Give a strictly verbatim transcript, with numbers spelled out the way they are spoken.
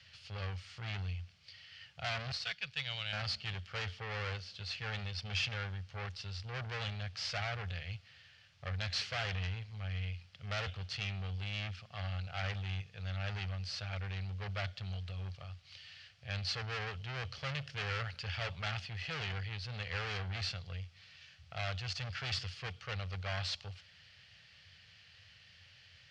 flow freely. Um, the second thing I want to ask you to pray for is just hearing these missionary reports is, Lord willing, next Saturday, or next Friday, my medical team will leave on I leave, and then I leave on Saturday, and we'll go back to Moldova. And so we'll do a clinic there to help Matthew Hillier, he was in the area recently, uh, just increase the footprint of the gospel.